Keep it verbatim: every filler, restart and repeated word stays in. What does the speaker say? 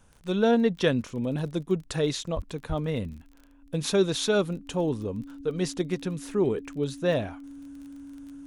The learned gentleman had the good taste not to come in, and so the servant told them that Mister Gittame Thruet was there.